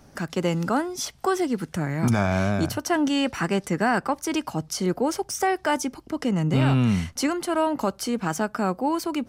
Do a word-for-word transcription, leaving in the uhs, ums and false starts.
갖게 된 건 십구 세기부터예요. 네. 이 초창기 바게트가 껍질이 거칠고 속살까지 퍽퍽했는데요. 음. 지금처럼 겉이 바삭하고 속이